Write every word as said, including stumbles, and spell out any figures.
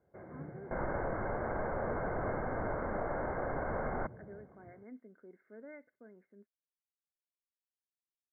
Other requirements include further explanations